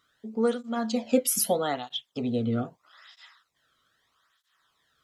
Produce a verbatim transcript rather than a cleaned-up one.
Bunların bence hepsi sona erer gibi geliyor.